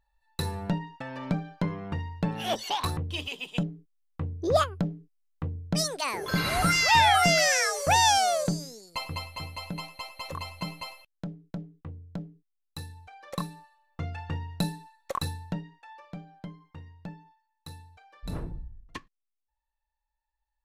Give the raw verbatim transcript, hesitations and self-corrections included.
Yeah. Bingo.